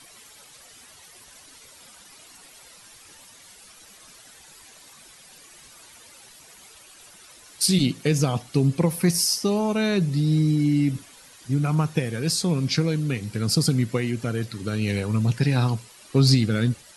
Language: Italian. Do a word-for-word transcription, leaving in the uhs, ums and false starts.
Sì, esatto, un professore di, di una materia, adesso non ce l'ho in mente, non so se mi puoi aiutare tu, Daniele, una materia così, veramente.